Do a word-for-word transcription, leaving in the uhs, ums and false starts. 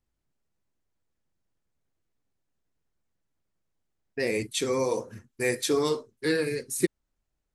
De hecho, de hecho, eh,